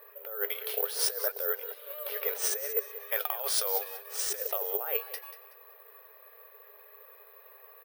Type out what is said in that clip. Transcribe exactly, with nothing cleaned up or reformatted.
thirty or seven thirty. You can set it and also set a light